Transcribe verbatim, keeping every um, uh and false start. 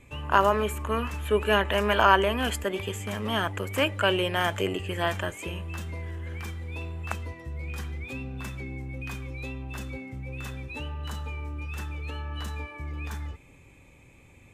अब हम इसको सूखे आटे में लगा लेंगे। इस तरीके से हमें हाथों से कर लेना है हथेली की सहायता से।